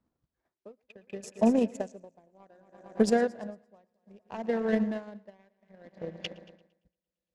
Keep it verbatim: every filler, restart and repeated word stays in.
Both churches, only accessible by water, preserve and reflect the Adirondack heritage.